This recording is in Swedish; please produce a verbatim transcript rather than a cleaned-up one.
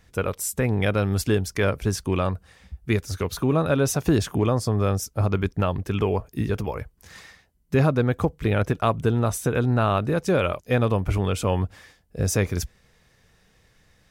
att stänga den muslimska friskolan Vetenskapsskolan eller Safirskolan som den hade bytt namn till då i Göteborg. Det hade med kopplingarna till Abdel Nasser El Nadi att göra, en av de personer som eh, säkerhets